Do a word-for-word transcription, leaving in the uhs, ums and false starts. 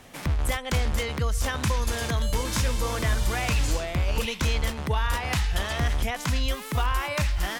땅을 흔들고 삼 분은 엄분 충분한 race 분위기는 wild uh, Catch me on fire uh,